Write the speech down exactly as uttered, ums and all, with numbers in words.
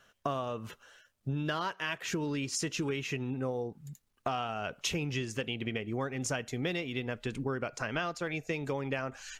of not actually situational uh changes that need to be made. You weren't inside two minute, you didn't have to worry about timeouts or anything going down.